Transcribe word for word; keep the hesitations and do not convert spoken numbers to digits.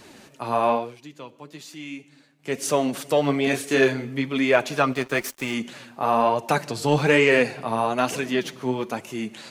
A vždy to poteší, keď som v tom mieste Biblii a čítam tie texty, a tak to zohreje a na srdiečku taký